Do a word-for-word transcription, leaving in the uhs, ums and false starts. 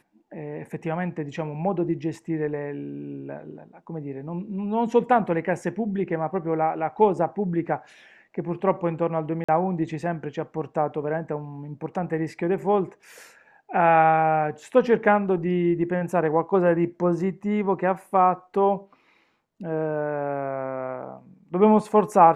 eh, effettivamente diciamo, un modo di gestire le, la- la- la- come dire, non, non soltanto le casse pubbliche, ma proprio la, la cosa pubblica che purtroppo intorno al duemilaundici sempre ci ha portato veramente a un importante rischio default. Eh, sto cercando di, di pensare qualcosa di positivo che ha fatto. Eh, dobbiamo sforzarci.